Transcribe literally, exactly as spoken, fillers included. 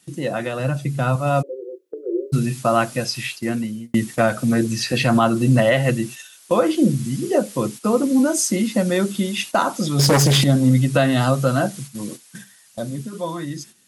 A galera ficava de falar que assistia anime, ficar, como eu disse, chamado de nerd. Hoje em dia, pô, todo mundo assiste, é meio que status você assistir anime que tá em alta, né? Tipo, é muito bom isso.